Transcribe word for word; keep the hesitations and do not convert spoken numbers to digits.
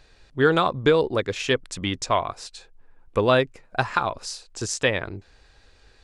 We are not built like a ship to be tossed, but like a house to stand.